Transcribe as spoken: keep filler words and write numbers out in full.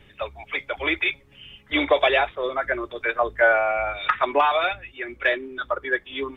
del conflicte polític, i un cop allà s'adona que no tot és el que semblava i emprèn a partir d'aquí un